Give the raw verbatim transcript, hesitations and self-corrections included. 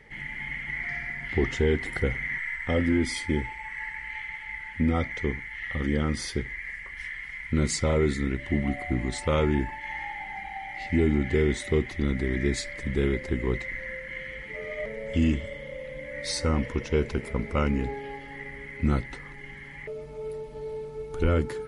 početka agresije NATO alijanse na Saveznu Republiku Jugoslaviju hiljadu devetsto devedeset devete. godine i sam početak kampanje NATO. Prag